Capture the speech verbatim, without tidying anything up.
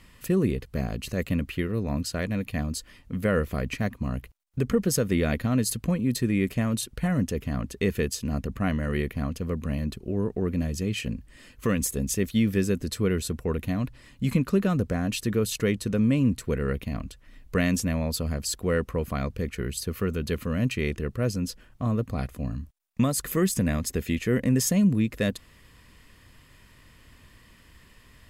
affiliate badge that can appear alongside an account's verified checkmark. The purpose of the icon is to point you to the account's parent account if it's not the primary account of a brand or organization. For instance, if you visit the Twitter support account, you can click on the badge to go straight to the main Twitter account. Brands now also have square profile pictures to further differentiate their presence on the platform. Musk first announced the feature in the same week that